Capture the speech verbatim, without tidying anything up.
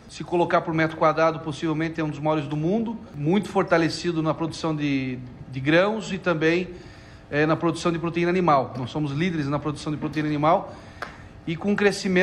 Se colocar por metro quadrado, possivelmente é um dos maiores do mundo, muito fortalecido na produção de, de grãos e também é, na produção de proteína animal. Nós somos líderes na produção de proteína animal e com crescimento